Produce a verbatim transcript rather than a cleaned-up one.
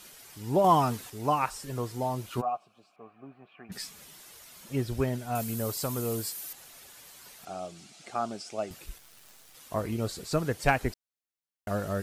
long loss in those long droughts of just those losing streaks is when, um, you know, some of those um, comments like, or, you know, some of the tactics are, are